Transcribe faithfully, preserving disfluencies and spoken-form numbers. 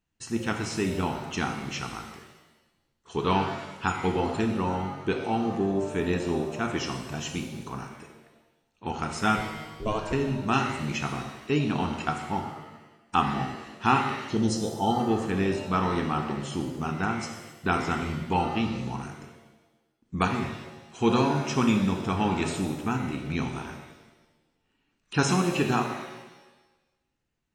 مثل کف سیلاب جمع می شوند. خدا حق و باطل را به آب و فلز و کفشان تشبیه می کند. آخر سر باطل محو می شود عین آن کفها، اما حق که مثل آب و فلز برای مردم سودمند است در زمین باقی می ماند. بله، خدا چنین نکته های سودمندی می آورد. کسانی که در